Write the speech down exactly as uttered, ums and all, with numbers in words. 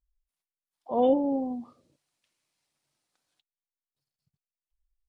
Oo.